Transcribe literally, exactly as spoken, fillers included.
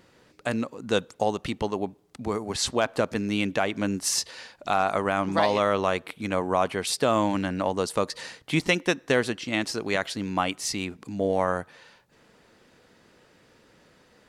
and the all the people that were were, were swept up in the indictments uh, around right. Mueller, like, you know, Roger Stone and all those folks. Do you think that there's a chance that we actually might see more